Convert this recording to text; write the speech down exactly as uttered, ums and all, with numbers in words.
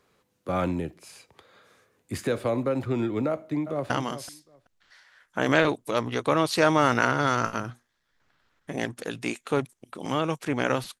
Bahnnetz. Ist der Fernbahntunnel unabdingbar? Más. A mí me, yo conocí a Maná en el, el disco, uno de los primeros